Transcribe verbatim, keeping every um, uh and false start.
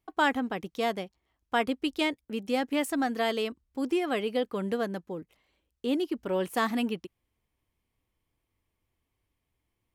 പാഠം പഠിക്കാതെ പഠിപ്പിക്കാൻ വിദ്യാഭ്യാസ മന്ത്രാലയം പുതിയ വഴികൾ കൊണ്ടുവന്നപ്പോൾ എനിക്ക് പ്രോത്സാഹനം കിട്ടി.